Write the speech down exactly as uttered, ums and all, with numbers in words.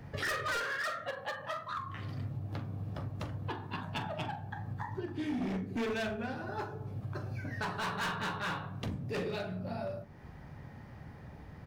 De la nada. De la nada.